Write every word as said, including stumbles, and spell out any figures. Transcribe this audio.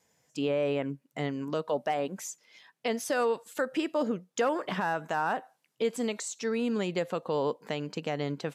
D A and, and local banks. And so for people who don't have that, it's an extremely difficult thing to get into